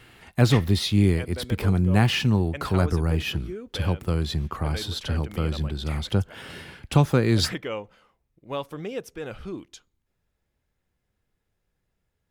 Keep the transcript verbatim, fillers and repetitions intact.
As of this year, it's become a national collaboration to help those in crisis, to help those in disaster. Toffa is... I go, well, for me, it's been a hoot.